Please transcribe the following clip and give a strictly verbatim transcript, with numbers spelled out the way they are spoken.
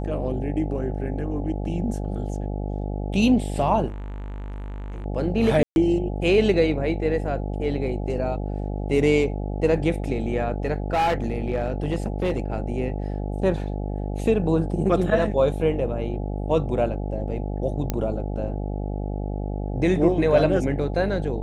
जिसका already boyfriend है, वो भी तीन साल से। तीन साल बंदी लेकिन खेल गई भाई तेरे साथ, खेल गई तेरा तेरे तेरा गिफ्ट ले लिया, तेरा कार्ड ले लिया, तुझे सपने दिखा दिए, फिर फिर बोलती है कि मेरा बॉयफ्रेंड है। भाई बहुत बुरा लगता है भाई, बहुत बुरा लगता है। दिल टूटने वाला मोमेंट होता है ना जो